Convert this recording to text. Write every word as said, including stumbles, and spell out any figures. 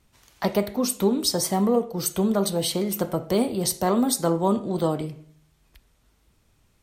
Aquest costum s'assembla al costum dels vaixells de paper i espelmes del Bon Odori.